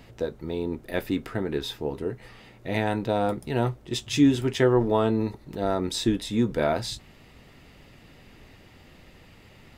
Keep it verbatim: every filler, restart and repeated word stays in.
that main F E primitives folder, and uh, you know, just choose whichever one um, suits you best.